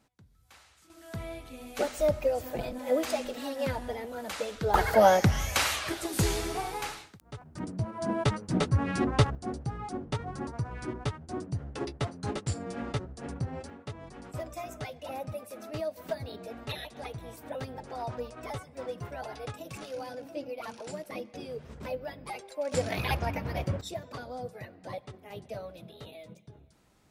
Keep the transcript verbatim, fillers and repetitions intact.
What's up, girlfriend? I wish I could hang out, but I'm on a big block walk. Sometimes my dad thinks it's real funny to act like he's throwing the ball, but he doesn't really throw it. It takes me a while to figure it out, but once I do, I run back towards him and I act like I'm gonna jump all over him, but I don't in the end.